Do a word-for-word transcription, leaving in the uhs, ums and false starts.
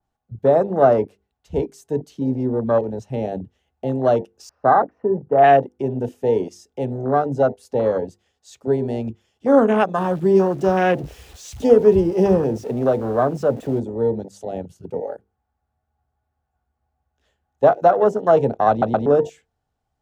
Ben, like, takes the T V remote in his hand and, like, socks his dad in the face and runs upstairs screaming, "You're not my real dad, Skibbity is!" And he, like, runs up to his room and slams the door. That that wasn't, like, an audio glitch.